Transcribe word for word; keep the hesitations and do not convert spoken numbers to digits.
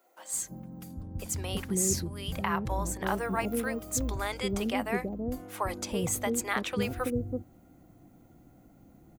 It's made with sweet apples and other ripe fruits blended together for a taste that's naturally perfect.